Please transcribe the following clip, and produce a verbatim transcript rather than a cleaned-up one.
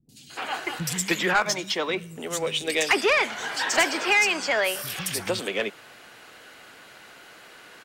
Did you have any chili when you were watching the game? I did. Vegetarian chili. It doesn't make any